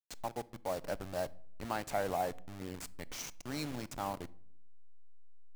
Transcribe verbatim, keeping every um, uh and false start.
humble people I've ever met in my entire life. He is extremely talented.